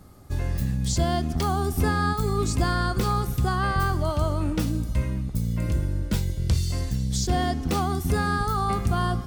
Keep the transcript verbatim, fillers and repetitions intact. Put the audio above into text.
Všetko sa už dávno stalo, všetko sa opakuje.